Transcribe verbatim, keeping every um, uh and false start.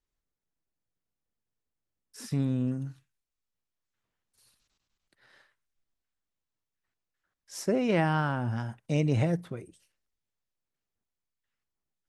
Sim. Sei, é a Anne Hathaway.